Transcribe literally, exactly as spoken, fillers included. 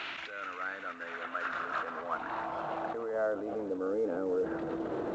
On a ride on the uh, Mighty Bluefin one. Here we are leaving the marina. We're